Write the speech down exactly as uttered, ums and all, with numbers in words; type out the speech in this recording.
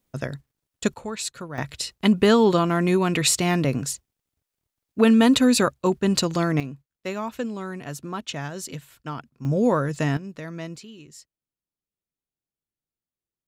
other, to course correct and build on our new understandings. When mentors are open to learning, they often learn as much as, if not more than, their mentees.